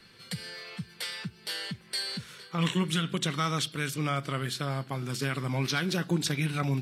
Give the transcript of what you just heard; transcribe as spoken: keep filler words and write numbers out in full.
El club Gel Puigcerdà, després d'una travessa pel desert de molts anys, ha aconseguit remuntar